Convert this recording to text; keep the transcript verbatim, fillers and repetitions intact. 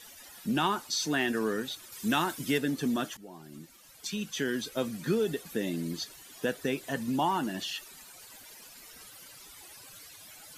not slanderers, not given to much wine, teachers of good things, that they admonish